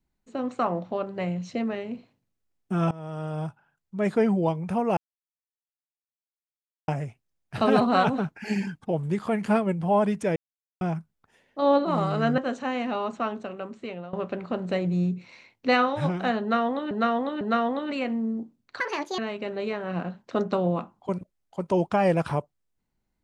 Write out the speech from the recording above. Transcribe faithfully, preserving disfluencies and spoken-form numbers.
ทั้งสองคนแน่ใช่ไหมเอ่อไม่ค่อยห่วงเท่าไหร่ เอาเหรอคะ ผมนี่ค่อนข้างเป็นพ่อที่ใจมากโอ้เหรเอออันนั้นน่าจะใช่ค่ะฟังจากน้ำเสียงแล้วแบบเป็นคนใจดีแล้วฮะเออน้องน้องน้องเรียนเข้าแถวเทียมอะไรกันหรือยังอะคะคนโตอะคนคนโตใกล้แล้วครับ